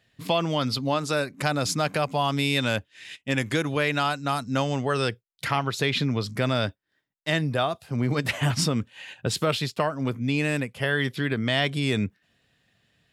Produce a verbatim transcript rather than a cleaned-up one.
fun ones, ones that kind of snuck up on me in a in a good way, not not knowing where the conversation was gonna end up. And we went to have some, especially starting with Nina, and it carried through to Maggie. And